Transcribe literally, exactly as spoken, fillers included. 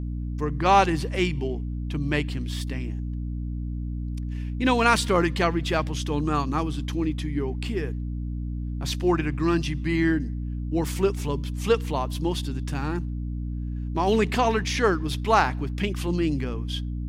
for God is able to make him stand. You know, when I started Calvary Chapel Stone Mountain, I was a twenty-two-year-old kid. I sported a grungy beard and wore flip-flops, flip-flops most of the time. My only collared shirt was black with pink flamingos.